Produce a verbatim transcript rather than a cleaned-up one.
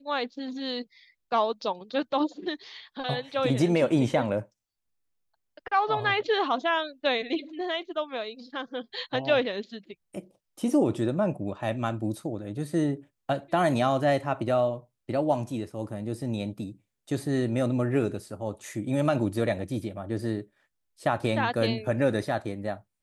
另外一次是高中，就都是很久以前、哦、已经没有印象了。高中那一次好像、哦、对连那一次都没有印象，很久以前的事情。哦、其实我觉得曼谷还蛮不错的，就是呃，当然你要在它比较比较旺季的时候，可能就是年底，就是没有那么热的时候去，因为曼谷只有两个季节嘛，就是夏天跟很热的夏天这样。